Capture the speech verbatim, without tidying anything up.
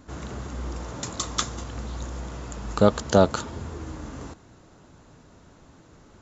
как так